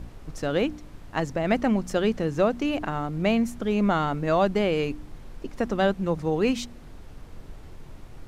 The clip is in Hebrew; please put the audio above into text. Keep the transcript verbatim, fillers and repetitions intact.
מוצרית. אז באמת המוצרית הזאת, המיינסטרים המאוד, היא קצת אומרת נובוריש,